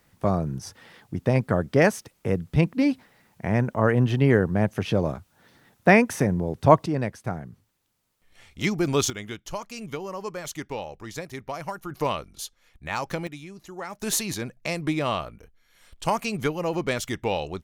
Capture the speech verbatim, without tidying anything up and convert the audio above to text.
funds. We thank our guest, Ed Pinkney, and our engineer, Matt Fraschilla. Thanks, and we'll talk to you next time. You've been listening to Talking Villanova Basketball, presented by Hartford Funds, now coming to you throughout the season and beyond. Talking Villanova Basketball with